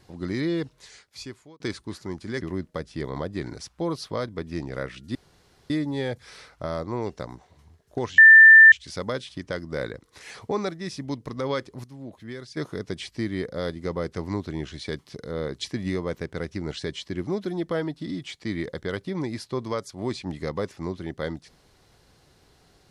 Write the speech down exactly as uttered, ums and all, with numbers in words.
В галерее все фото искусственный интеллект генерирует по темам. Отдельно спорт, свадьба, день рождения, а, ну, там, кошечки, собачки и так далее. Honor десять будут продавать в двух версиях. Это четыре гигабайта внутренней, шестьдесят, четыре гигабайта оперативной, шестьдесят четыре внутренней памяти и четыре оперативной и сто двадцать восемь гигабайт внутренней памяти